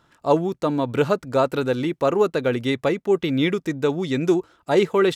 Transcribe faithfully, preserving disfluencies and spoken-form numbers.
ಅವು ತಮ್ಮ ಬೃಹತ್ ಗಾತ್ರದಲ್ಲಿ ಪರ್ವತಗಳಿಗೆ ಪೈಪೋಟಿ ನೀಡುತ್ತಿದ್ದವು ಎಂದು ಐಹೊಳೆ